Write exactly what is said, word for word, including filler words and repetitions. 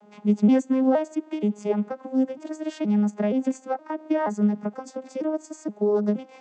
Ведь местные власти перед тем, как выдать разрешение на строительство, обязаны проконсультироваться с экологами